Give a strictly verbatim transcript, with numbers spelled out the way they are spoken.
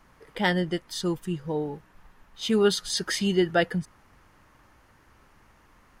candidate Sophie Ho. She was succeeded by Cons.